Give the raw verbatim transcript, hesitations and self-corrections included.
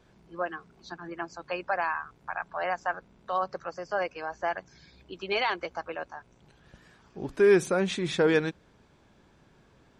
y bueno, ellos nos dieron su ok para, para poder hacer todo este proceso de que va a ser itinerante esta pelota. Ustedes, Angie, ya habían hecho